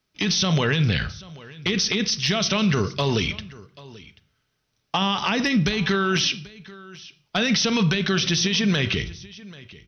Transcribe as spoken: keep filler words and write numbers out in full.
It's somewhere in there. It's it's just under elite. Uh, I think Baker's. I think some of Baker's decision making